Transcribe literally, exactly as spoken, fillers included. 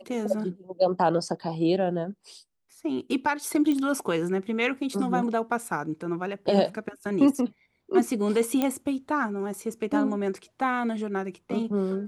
certeza. Pode reinventar a nossa carreira, né? Sim, e parte sempre de duas coisas, né? Primeiro que a gente não vai Uhum. mudar o passado, então não vale a pena É. ficar pensando nisso. Mas segundo é se respeitar, não é se respeitar no momento que tá, na jornada que tem. Uhum.